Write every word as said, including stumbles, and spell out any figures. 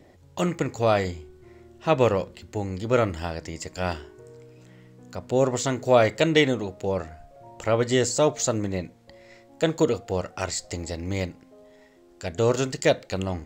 on pen kwai habaro kipung gibaran hagati caka kapor pasang kwai kan dei nu por prabaje sau pesan minen kan kod por ars tingjan men kador jon tiket kan long